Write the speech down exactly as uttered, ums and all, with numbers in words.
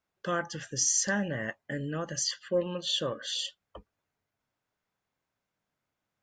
Part of the Sana and not as formal source.